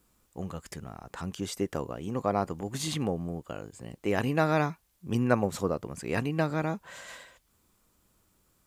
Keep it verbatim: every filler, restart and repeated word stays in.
音楽っていうのは探求していった方がいいのかなと僕自身も思うからですね。で、やりながら、みんなもそうだと思うんですけど、やりながら